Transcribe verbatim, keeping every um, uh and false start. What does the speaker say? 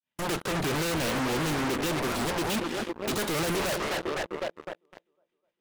được công tiến lên này, muốn mình được lên một vị trí nhất định ý, thì chắc chắn là như vậy.